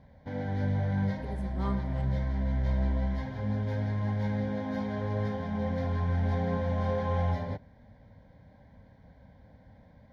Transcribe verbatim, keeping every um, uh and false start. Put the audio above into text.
It was a long ride.